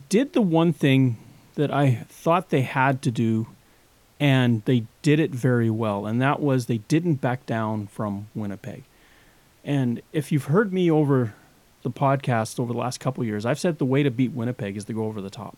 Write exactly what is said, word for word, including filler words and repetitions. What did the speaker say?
did the one thing that I thought they had to do, and they did it very well, and that was they didn't back down from Winnipeg. And if you've heard me over the podcast over the last couple of years, I've said the way to beat Winnipeg is to go over the top.